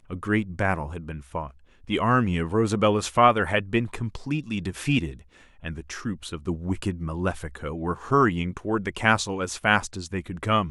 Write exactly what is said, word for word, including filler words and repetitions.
A great battle had been fought. The army of Rosabella's father had been completely defeated, and the troops of the wicked Malefico were hurrying toward the castle as fast as they could come.